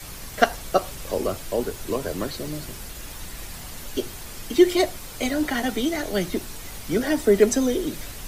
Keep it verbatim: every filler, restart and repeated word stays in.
Cut. Oh, hold on. Hold it. Lord have mercy on myself. You, you can't. It don't gotta be that way. You, you have freedom to leave.